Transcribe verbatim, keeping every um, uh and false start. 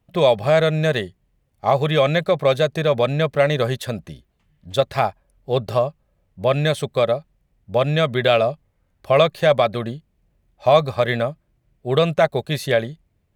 ତୁ ଅଭୟାରଣ୍ୟରେ ଆହୁରି ଅନେକ ପ୍ରଜାତିର ବନ୍ୟପ୍ରାଣୀ ରହିଛନ୍ତି ଯଥା ଓଧ, ବନ୍ୟ ଶୂକର, ବନ୍ୟ ବିଡ଼ାଳ, ଫଳଖିଆ ବାଦୁଡ଼ି, ହଗ୍ ହରିଣ, ଉଡ଼ନ୍ତା କୋକିଶିଆଳି ।